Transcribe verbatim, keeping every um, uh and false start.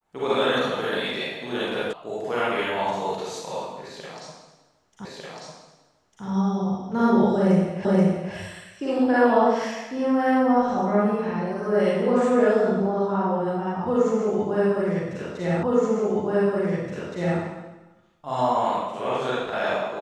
如果能认可别人一点，路人的我不会让别人往后的时候，也是这样子，也是这样子。哦，那我会会，因为我因为我好不容易排了个队，如果说人很多的话，我没有办法，或者说是我会会忍着这样，或者说是我会会忍着这样。哦，主要是哎呀，